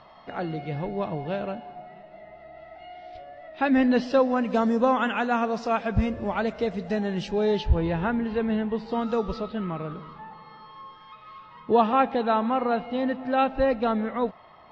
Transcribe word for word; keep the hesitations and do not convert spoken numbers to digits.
يعلقه هو أو غيره. همهن السون قام يضوعن على هذا صاحبهن وعلى كيف الدنن شوي شوية هم لزمهن بالصندة وبصوتهن مرة له. وهكذا مرة اثنين ثلاثة قام يعوف